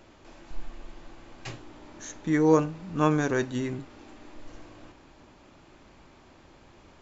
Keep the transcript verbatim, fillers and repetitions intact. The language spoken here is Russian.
шпион номер один